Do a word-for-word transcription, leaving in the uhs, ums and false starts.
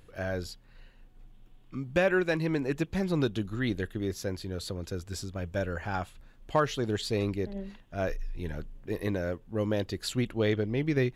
as better than him, and it depends on the degree. There could be a sense, you know, someone says, this is my better half. Partially they're saying it, mm. uh, you know, in, in a romantic, sweet way, but maybe they,